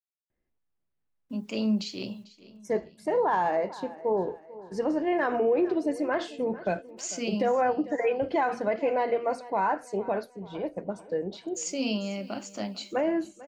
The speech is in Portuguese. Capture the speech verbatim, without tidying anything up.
Entendi. Você, sei lá, é tipo, se você treinar muito, você se machuca. Sim, Então é um treino que ah, você vai treinar ali umas quatro, cinco horas por dia, que é bastante. sim, é bastante. Mas